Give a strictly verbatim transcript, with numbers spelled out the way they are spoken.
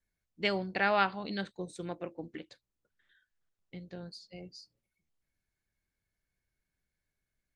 de un trabajo y nos consuma por completo. Entonces,